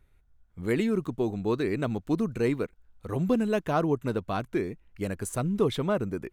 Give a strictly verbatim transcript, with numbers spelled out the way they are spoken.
வெளியூருக்கு போகும்போது நம்ம புது டிரைவர் ரொம்ப நல்லா கார் ஓட்டுனத பார்த்து எனக்கு சந்தோஷமா இருந்தது.